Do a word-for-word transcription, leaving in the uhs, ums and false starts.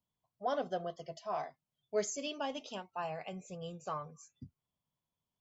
one of them with a guitar, were sitting by the campfire and singing songs.